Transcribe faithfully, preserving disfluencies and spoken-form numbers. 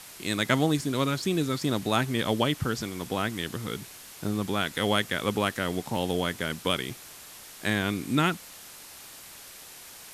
And like I've only seen what I've seen is I've seen a black na- a white person in a black neighborhood, and the black a white guy the black guy will call the white guy buddy, and not